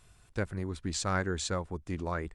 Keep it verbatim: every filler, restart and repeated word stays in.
Stephanie was beside herself with delight.